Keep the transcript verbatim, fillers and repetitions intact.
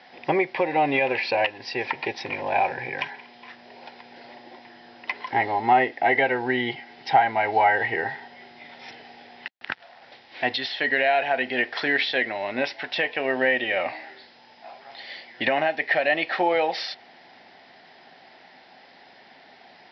Let me put it on the other side and see if it gets any louder here. Hang on, my I gotta re-tie my wire here. I just figured out how to get a clear signal on this particular radio. You don't have to cut any coils.